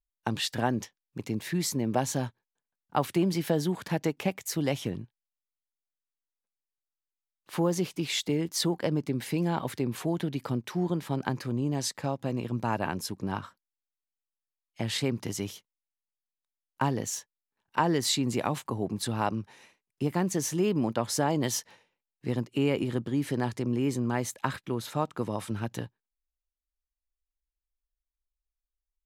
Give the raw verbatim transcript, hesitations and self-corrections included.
am Strand mit den Füßen im Wasser, auf dem sie versucht hatte, keck zu lächeln. Vorsichtig still zog er mit dem Finger auf dem Foto die Konturen von Antoninas Körper in ihrem Badeanzug nach. Er schämte sich. Alles, alles schien sie aufgehoben zu haben, ihr ganzes Leben und auch seines, während er ihre Briefe nach dem Lesen meist achtlos fortgeworfen hatte.